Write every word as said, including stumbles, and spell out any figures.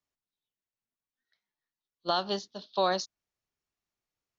Love is the force